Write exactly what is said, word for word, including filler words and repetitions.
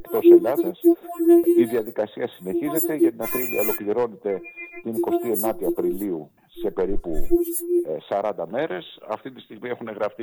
εκτός Ελλάδας. Η διαδικασία συνεχίζεται, για την ακρίβεια ολοκληρώνεται την εικοστή ενάτη Απριλίου σε περίπου σαράντα μέρες. Αυτή τη στιγμή έχουν γραφτεί